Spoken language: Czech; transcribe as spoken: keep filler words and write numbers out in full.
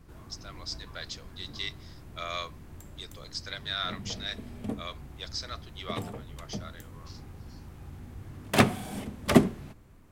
systém vlastně péče o děti. Je to extrémně náročné. Jak se na to díváte, paní Vášáriová?